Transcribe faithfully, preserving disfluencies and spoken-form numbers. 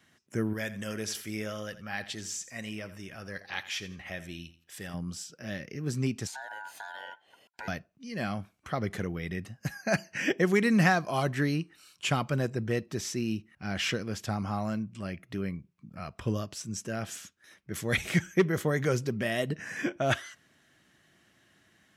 the Red Notice feel. It matches any of the other action-heavy films. Uh, it was neat to see. But, you know, probably could have waited. If we didn't have Audrey chomping at the bit to see uh, shirtless Tom Holland, like doing uh, pull-ups and stuff before he before he goes to bed. Uh,